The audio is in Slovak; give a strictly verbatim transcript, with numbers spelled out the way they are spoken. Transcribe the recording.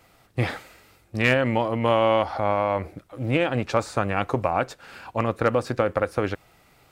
Nie. Nie, mo, mo, uh, nie ani čas sa nejako báť. Ono treba si to aj predstaviť, že